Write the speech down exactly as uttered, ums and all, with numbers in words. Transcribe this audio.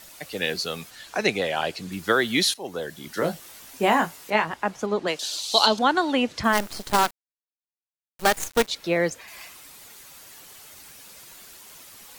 mechanism. I think A I can be very useful there, Deidre. Yeah, yeah, absolutely. Well, I want to leave time to talk. Let's switch gears.